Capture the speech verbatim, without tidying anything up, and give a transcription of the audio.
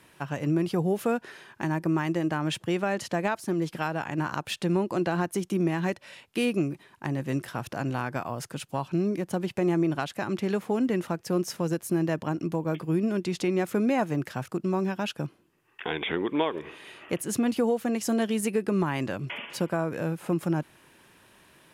In Münchehofe, einer Gemeinde in Dahme-Spreewald, da gab es nämlich gerade eine Abstimmung und da hat sich die Mehrheit gegen eine Windkraftanlage ausgesprochen. Jetzt habe ich Benjamin Raschke am Telefon, den Fraktionsvorsitzenden der Brandenburger Grünen, und die stehen ja für mehr Windkraft. Guten Morgen, Herr Raschke. Einen schönen guten Morgen. Jetzt ist Münchehofe nicht so eine riesige Gemeinde, circa fünfhundert